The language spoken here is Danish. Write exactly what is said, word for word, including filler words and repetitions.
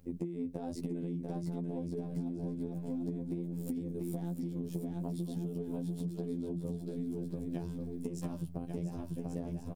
Det der er skænderi, der er kamp om det, det er en fin, færdig diskussion, og så smider du en resultat, ja, det er straffespark, det er straffespark,